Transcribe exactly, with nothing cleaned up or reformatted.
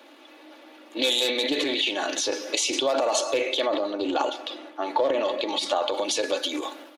Nelle immediate vicinanze è situata la Specchia Madonna dell'Alto, ancora in ottimo stato conservativo.